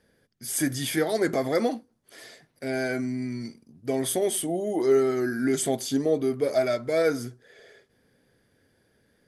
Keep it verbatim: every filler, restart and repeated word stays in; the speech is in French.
C'est différent, mais pas vraiment. Euh, Dans le sens où euh, le sentiment de ba- à la base